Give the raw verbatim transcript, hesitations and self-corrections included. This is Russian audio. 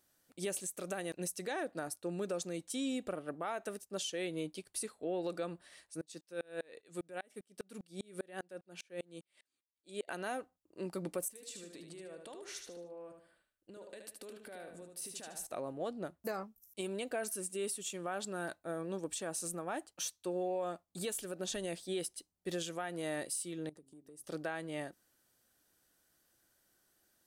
Если страдания настигают нас, то мы должны идти, прорабатывать отношения, идти к психологам, значит, выбирать какие-то другие варианты отношений. И она как бы подсвечивает идею о том, что ну, это только вот сейчас стало модно. Да. И мне кажется, здесь очень важно, ну, вообще осознавать, что если в отношениях есть переживания сильные какие-то и страдания,